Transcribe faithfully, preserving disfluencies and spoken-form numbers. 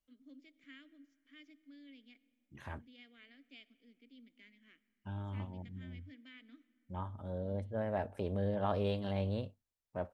ผมผมเช็ดเท้าผมผ้าเช็ดมืออะไรเงี้ยครับทำ ดี ไอ วาย แล้วแจกคนอื่นก็ดีเหมือนกันค่ะอ๋อสร้างมิตรภาพให้เพื่อนบ้านเนาะเนาะเออด้วยแบบฝีมือเราเองอะไรอย่างนี้แบบ